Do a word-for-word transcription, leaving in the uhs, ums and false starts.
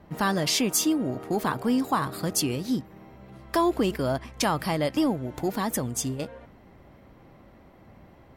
发了市七五普法规划和决议，高规格召开了六五普法总结。